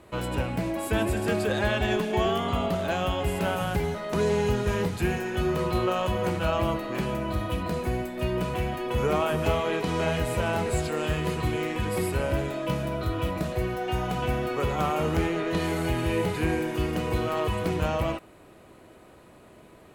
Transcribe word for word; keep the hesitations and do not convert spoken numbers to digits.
Sensitive to anyone else, and I really do love Penelope. Though I know it may sound strange for me to say, but I really, really do love Penelope.